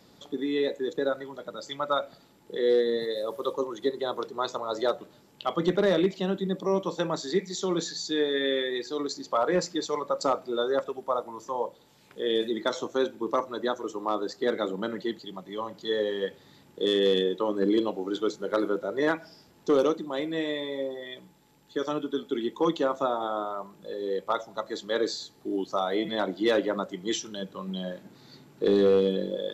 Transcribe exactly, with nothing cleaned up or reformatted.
Επειδή τη Δευτέρα ανοίγουν τα καταστήματα, ε, οπότε ο κόσμος βγαίνει και να προετοιμάσει τα μαγαζιά του. Από εκεί πέρα η αλήθεια είναι ότι είναι πρώτο θέμα συζήτηση σε όλες τις, σε όλες τις παρέες και σε όλα τα chat. Δηλαδή αυτό που παρακολουθώ, ε, ειδικά στο Facebook, που υπάρχουν διάφορες ομάδες και εργαζομένων και επιχειρηματιών και ε, των Ελλήνων που βρίσκονται στη Μεγάλη Βρετανία. Το ερώτημα είναι ποιο θα είναι το τελετουργικό και αν θα ε, υπάρχουν κάποιες μέρες που θα είναι αργία για να τιμήσουν τον, ε, ε,